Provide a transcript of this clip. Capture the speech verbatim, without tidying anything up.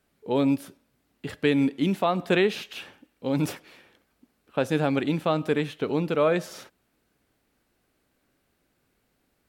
Und ich bin Infanterist und ich weiss nicht, haben wir Infanteristen unter uns?